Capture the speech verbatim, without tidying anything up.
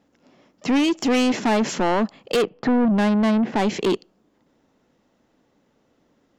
three three five four eight two nine nine five eight.